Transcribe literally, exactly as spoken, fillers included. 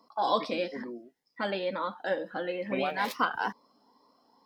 อ๋อโอเคทะเลเนาะเออทะเลทะเลหน้าผา